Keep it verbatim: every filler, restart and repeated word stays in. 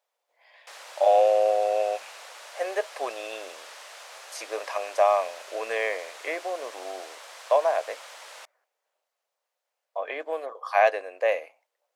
어, 핸드폰이 지금 당장 오늘 일본으로 떠나야 돼. 어, 일본으로 가야 되는데